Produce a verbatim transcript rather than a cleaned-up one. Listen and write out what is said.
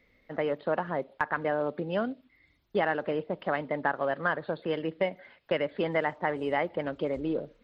cuarenta y ocho horas ha, ha cambiado de opinión y ahora lo que dice es que va a intentar gobernar. Eso sí, él dice que defiende la estabilidad y que no quiere líos.